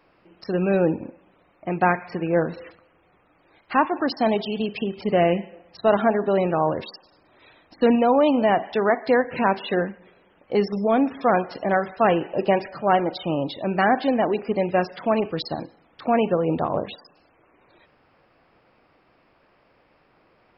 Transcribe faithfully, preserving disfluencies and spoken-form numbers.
to the moon and back to the earth. Half a percent of G D P today is about one hundred billion dollars. So knowing that direct air capture is one front in our fight against climate change, imagine that we could invest twenty percent, twenty billion dollars.